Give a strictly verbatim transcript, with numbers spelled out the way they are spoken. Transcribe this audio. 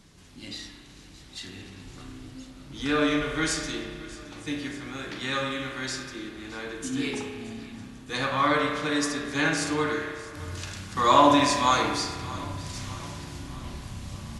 Yes, Juliet. Yale University. I think you're familiar. Yale University in the United States. Yeah. They have already placed advanced order for all these volumes.